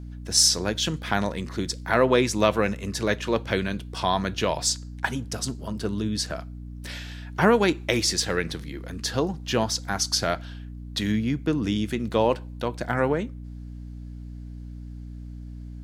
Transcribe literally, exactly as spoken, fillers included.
The selection panel includes Arroway's lover and intellectual opponent Parma Joss, and he doesn't want to lose her. Arroway aces her interview until Joss asks her, "Do you believe in God, Doctor Arroway?"